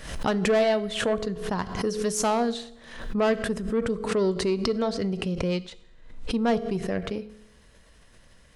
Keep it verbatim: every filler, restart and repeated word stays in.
Andrea was short and fat. His visage, marked with brutal cruelty, did not indicate age. He might be thirty.